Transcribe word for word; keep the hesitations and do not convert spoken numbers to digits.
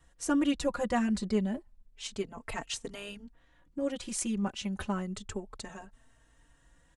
Somebody took her down to dinner. She did not catch the name, nor did he seem much inclined to talk to her.